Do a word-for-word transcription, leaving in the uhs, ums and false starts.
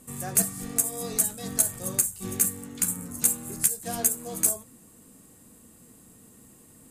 流すのをやめた時ぶつかることも